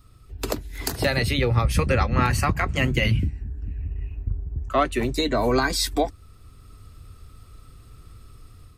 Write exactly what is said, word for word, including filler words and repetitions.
Xe này sử dụng hộp số tự động sáu cấp nha anh chị. Có chuyển chế độ lái Sport.